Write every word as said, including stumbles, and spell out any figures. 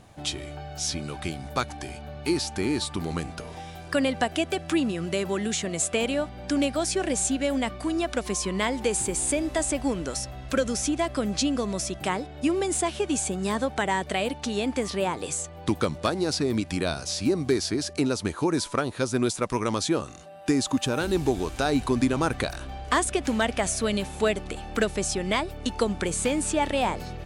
sino que impacte. Este es tu momento. Con el paquete Premium de Evolution Stereo, tu negocio recibe una cuña profesional de sesenta segundos, producida con jingle musical y un mensaje diseñado para atraer clientes reales. Tu campaña se emitirá cien veces en las mejores franjas de nuestra programación. Te escucharán en Bogotá y Cundinamarca. Haz que tu marca suene fuerte, profesional y con presencia real.